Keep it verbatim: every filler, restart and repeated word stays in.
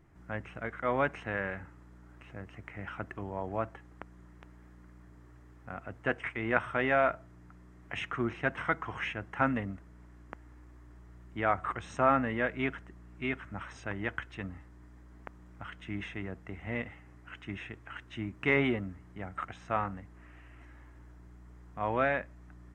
I'd like what like a hat or what a Dutchia a school had Hakusha Tanin Ya Krosana ya icht icht nach Sayakchin Achchisha ya Tehe Achchigayan ya Krosane. Awe